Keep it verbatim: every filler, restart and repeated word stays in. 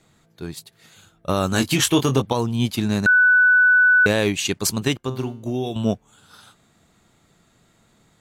То есть э, найти что-то дополнительное, посмотреть по-другому.